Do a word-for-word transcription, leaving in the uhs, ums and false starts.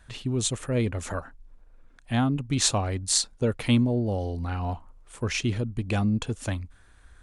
He was afraid of her. And besides, there came a lull now, for she had begun to think.